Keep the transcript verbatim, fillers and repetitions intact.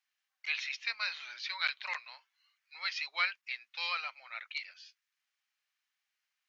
El sistema de sucesión al trono no es igual en todas las monarquías.